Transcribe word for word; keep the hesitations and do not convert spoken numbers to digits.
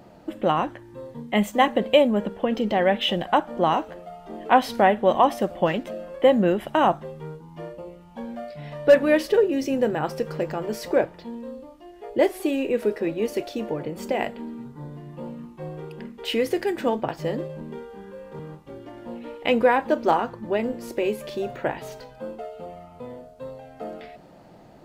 block and snap it in with the pointing direction up block, our sprite will also point, then move up. But we are still using the mouse to click on the script. Let's see if we could use the keyboard instead. Choose the control button and grab the block when space key pressed.